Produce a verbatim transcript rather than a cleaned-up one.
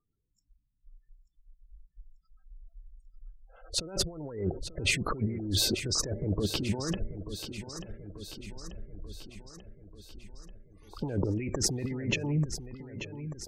So that's one way that you could use the step input keyboard. You know, delete this MIDI region. This MIDI region. This